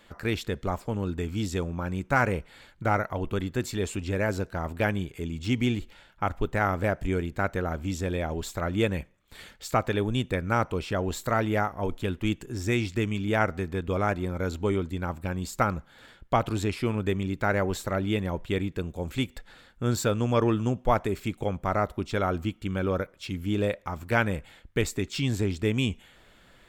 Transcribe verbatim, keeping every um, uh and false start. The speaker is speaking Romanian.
crește plafonul de vize umanitare, dar autoritățile sugerează că afganii eligibili ar putea avea prioritate la vizele australiene. Statele Unite, NATO și Australia au cheltuit zeci de miliarde de dolari în războiul din Afganistan. patruzeci și unu de militari australieni au pierit în conflict, însă numărul nu poate fi comparat cu cel al victimelor civile afgane, peste cincizeci de mii.